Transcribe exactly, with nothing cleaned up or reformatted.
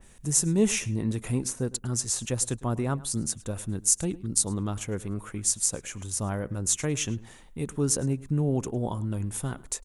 This omission indicates that, as is suggested by the absence of definite statements on the matter of increase of sexual desire at menstruation, it was an ignored or unknown fact.